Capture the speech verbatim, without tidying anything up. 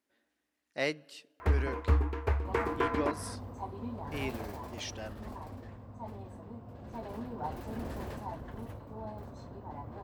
Egy örök, igaz, élő Isten.